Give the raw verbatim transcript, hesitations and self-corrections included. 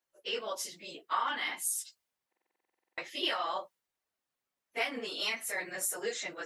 able to be honest, I feel, then the answer and the solution was